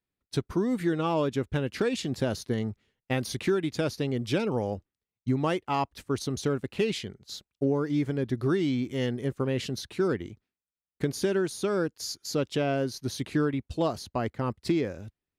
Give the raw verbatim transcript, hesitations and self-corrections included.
to prove your knowledge of penetration testing and security testing in general, you might opt for some certifications or even a degree in information security. Consider certs such as the Security Plus by CompTIA,